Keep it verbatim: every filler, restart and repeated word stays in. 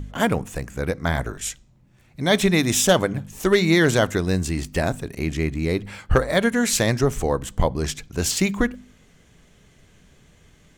I don't think that it matters. In nineteen eighty-seven, three years after Lindsay's death at age eighty-eight, her editor Sandra Forbes published The Secret